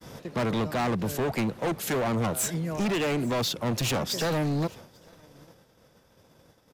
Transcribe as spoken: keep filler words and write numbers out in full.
waar de lokale bevolking ook veel aan had. Iedereen was enthousiast.